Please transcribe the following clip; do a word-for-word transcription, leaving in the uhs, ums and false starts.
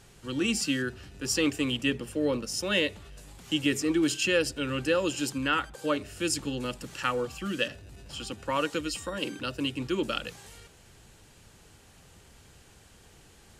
release here, the same thing he did before on the slant. He gets into his chest, and Odell is just not quite physical enough to power through that. It's just a product of his frame. Nothing he can do about it.